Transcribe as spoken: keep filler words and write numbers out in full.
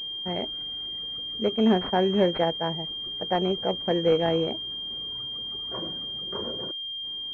है, लेकिन हर साल झड़ जाता है। पता नहीं कब फल देगा ये।